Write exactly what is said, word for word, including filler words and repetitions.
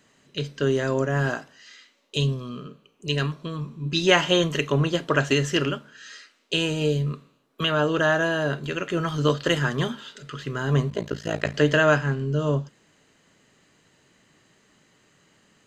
Estoy ahora en, digamos, un viaje, entre comillas, por así decirlo. Eh, Me va a durar, eh, yo creo que unos dos tres años aproximadamente. Entonces acá estoy trabajando.